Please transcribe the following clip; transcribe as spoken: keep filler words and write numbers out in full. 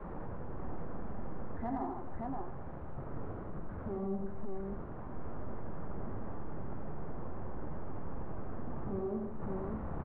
है ना, है ना। हम्म हम्म हम्म हम्म